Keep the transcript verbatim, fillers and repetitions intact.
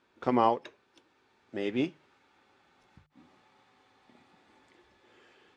come out, maybe.